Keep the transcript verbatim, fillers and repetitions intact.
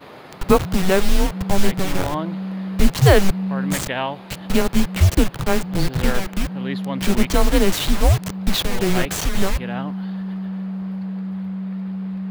Porte de l'amour en étendard. Et finalement, part of McDowell. Gardez qu'une seule phrase pour l'écrire. Je retiendrai la suivante, qui change d'ailleurs si bien.